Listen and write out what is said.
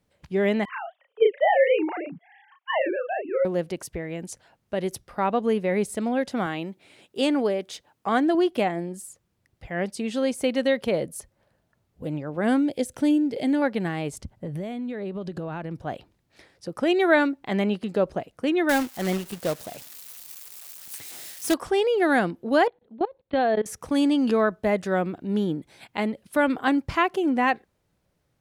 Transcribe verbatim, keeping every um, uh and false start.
You're in the house. It's Saturday morning. I don't know about your lived experience, but it's probably very similar to mine, in which on the weekends, parents usually say to their kids, when your room is cleaned and organized, then you're able to go out and play. So clean your room and then you can go play. Clean your room and then you can go play. So cleaning your room, what what does cleaning your bedroom mean? And from unpacking that